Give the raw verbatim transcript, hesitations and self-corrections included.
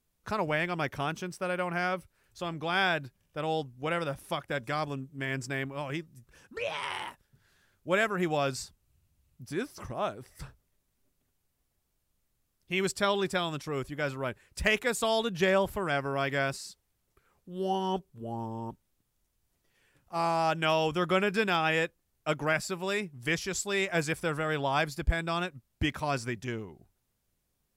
kind of weighing on my conscience that I don't have. So I'm glad that old, whatever the fuck that goblin man's name, oh, he, yeah, whatever he was, Jesus Christ. He was totally telling the truth. You guys are right. Take us all to jail forever, I guess. Womp, womp. Uh, no, they're going to deny it aggressively, viciously, as if their very lives depend on it, because they do.